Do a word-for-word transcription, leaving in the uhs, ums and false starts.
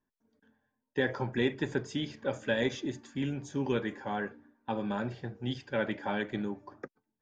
Der komplette Verzicht auf Fleisch ist vielen zu radikal, aber manchen nicht radikal genug.